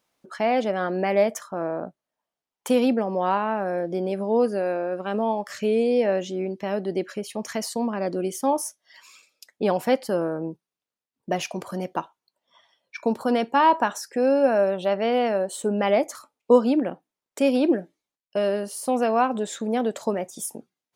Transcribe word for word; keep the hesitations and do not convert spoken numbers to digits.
Après, j'avais un mal-être euh, terrible en moi, euh, des névroses euh, vraiment ancrées. Euh, j'ai eu une période de dépression très sombre à l'adolescence. Et en fait, euh, bah, je comprenais pas. Je comprenais pas parce que euh, j'avais euh, ce mal-être horrible, terrible, euh, sans avoir de souvenir de traumatisme.